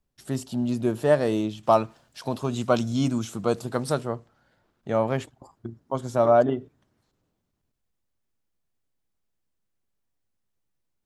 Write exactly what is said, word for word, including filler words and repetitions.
Je fais ce qu'ils me disent de faire et je parle, je contredis pas le guide ou je fais pas des trucs comme ça, tu vois. Et en vrai, je pense que, je pense que ça va aller.